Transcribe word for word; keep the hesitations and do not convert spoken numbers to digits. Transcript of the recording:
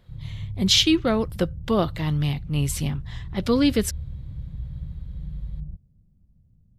And she wrote the book on magnesium. I believe it's